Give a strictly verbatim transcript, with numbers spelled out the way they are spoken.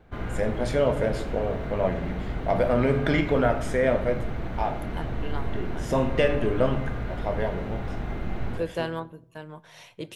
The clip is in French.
C'est impressionnant en fait ce qu'on a vu. Avec en un clic, on a accès en fait à des centaines de langues à travers le monde. Totalement, totalement. Et puis